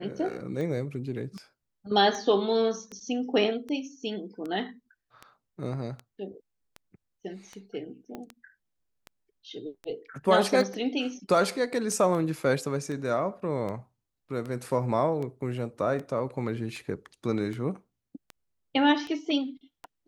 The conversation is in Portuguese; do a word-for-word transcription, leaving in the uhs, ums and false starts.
É, eu nem lembro direito. Mas somos cinquenta e cinco, né? Aham. Uhum. cento e setenta. Deixa eu ver. Tu, Não, acha que é, trinta e cinco. Tu acha que aquele salão de festa vai ser ideal pro, pro evento formal, com jantar e tal, como a gente planejou? Eu acho que sim.